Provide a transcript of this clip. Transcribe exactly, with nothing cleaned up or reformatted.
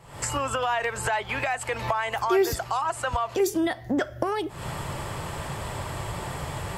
Exclusive items that you guys can find on there's, this awesome up. There's no the only.